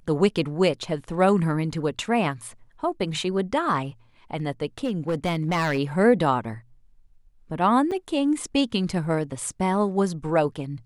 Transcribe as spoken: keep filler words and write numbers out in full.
The wicked witch had thrown her into a trance, hoping she would die, and that the king would then marry her daughter. But on the king speaking to her, the spell was broken,